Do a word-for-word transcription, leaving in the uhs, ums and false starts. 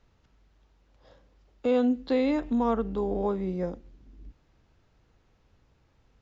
nt мордовия